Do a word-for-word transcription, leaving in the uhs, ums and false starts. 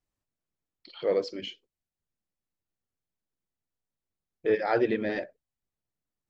خلاص ماشي. آه، عادل امام.